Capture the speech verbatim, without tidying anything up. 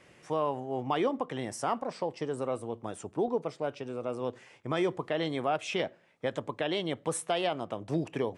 В моем поколении сам прошел через развод, моя супруга прошла через развод, и мое поколение вообще, это поколение постоянно там двух-трех